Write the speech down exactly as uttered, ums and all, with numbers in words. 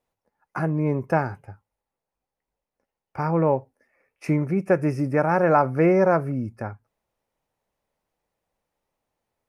annientata. Paolo ci invita a desiderare la vera vita.